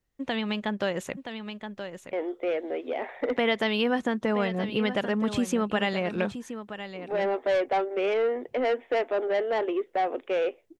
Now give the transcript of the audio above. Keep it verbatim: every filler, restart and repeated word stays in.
También me encantó ese. También me encantó ese. Entiendo ya. Pero también es bastante Pero bueno y también es me tardé bastante bueno muchísimo y para me tardé leerlo. muchísimo para leerlo. Bueno, pues también eh, se pondrá en la lista porque